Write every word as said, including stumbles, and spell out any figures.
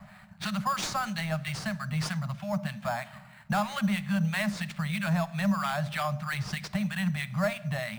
So the first Sunday of December, December the fourth, in fact, not only be a good message for you to help memorize John three sixteen, but it'll be a great day